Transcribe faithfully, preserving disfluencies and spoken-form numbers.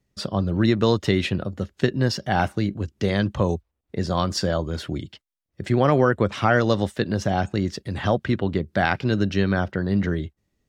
on the rehabilitation of the fitness athlete with Dan Pope is on sale this week. If you want to work with higher level fitness athletes and help people get back into the gym after an injury,